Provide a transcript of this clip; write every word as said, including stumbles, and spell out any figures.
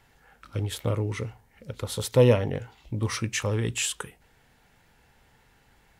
а не снаружи. Это состояние души человеческой.